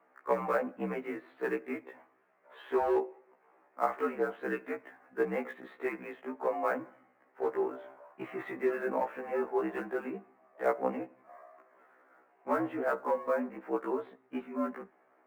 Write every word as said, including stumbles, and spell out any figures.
combine images, select it. So after you have selected, the next step is to combine photos. If you see there is an option here horizontally, tap on it. Once you have combined the photos, if you want to